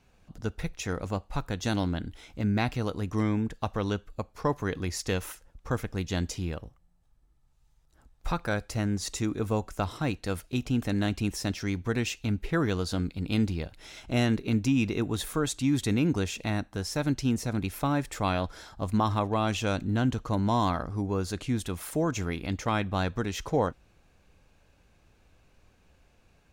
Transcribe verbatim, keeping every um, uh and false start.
The picture of a pukka gentleman, immaculately groomed, upper lip appropriately stiff, perfectly genteel. Pukka tends to evoke the height of eighteenth and nineteenth century British imperialism in India, and indeed it was first used in English at the seventeen seventy-five trial of Maharaja Nandakumar, who was accused of forgery and tried by a British court.